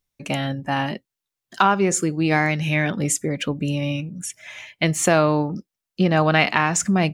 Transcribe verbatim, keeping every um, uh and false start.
again that obviously we are inherently spiritual beings. And so, you know, when I ask my